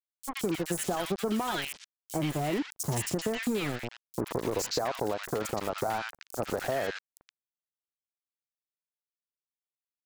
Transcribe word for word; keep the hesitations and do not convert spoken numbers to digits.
into the cells of the mice, and then tested their hearing. We put little scalp electrodes on the back of the head